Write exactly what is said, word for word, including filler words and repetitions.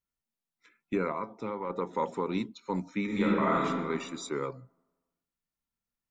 Hirata war der Favorit von vielen japanischen Regisseuren.